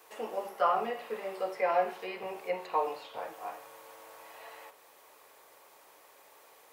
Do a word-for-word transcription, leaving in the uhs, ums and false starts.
Wir setzen uns damit für den sozialen Frieden in Taunusstein ein.